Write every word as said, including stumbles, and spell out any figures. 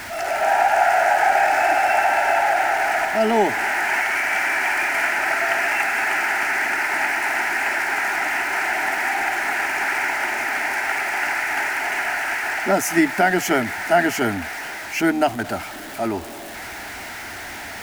Hallo. Das ist lieb. Dankeschön. Dankeschön. Schönen Nachmittag. Hallo.